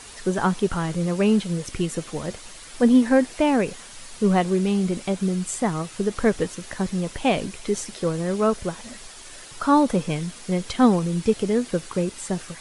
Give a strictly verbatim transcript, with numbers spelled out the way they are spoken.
was occupied in arranging this piece of wood, when he heard Faria, who had remained in Edmund's cell for the purpose of cutting a peg to secure their rope ladder, call to him in a tone indicative of great suffering.